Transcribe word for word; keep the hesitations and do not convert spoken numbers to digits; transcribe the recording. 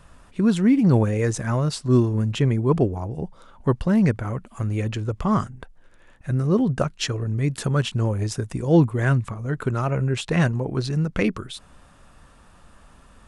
He was reading away as Alice, Lulu, and Jimmy Wibblewobble were playing about on the edge of the pond, and the little duck children made so much noise that the old grandfather could not understand what was in the papers.